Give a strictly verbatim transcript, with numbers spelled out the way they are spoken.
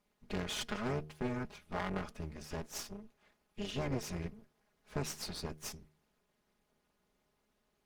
Der Streitwert war nach den Gesetzen, wie hier gesehen, festzusetzen.